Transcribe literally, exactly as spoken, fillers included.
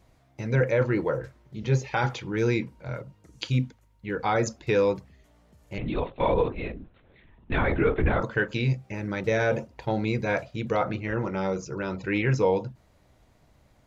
and they're everywhere. You just have to really uh, keep your eyes peeled, and you'll follow him. Now, I grew up in Albuquerque, and my dad told me that he brought me here when I was around three years old.